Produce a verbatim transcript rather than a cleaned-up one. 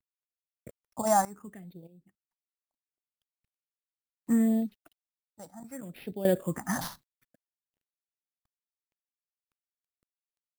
我咬一口感觉一下，嗯，对，它是这种吃播的口感。